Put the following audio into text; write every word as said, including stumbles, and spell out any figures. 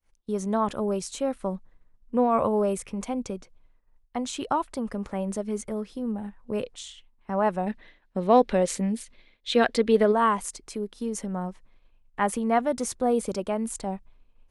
He is not always cheerful, nor always contented, and she often complains of his ill humour, which, however, of all persons, she ought to be the last to accuse him of, as he never displays it against her,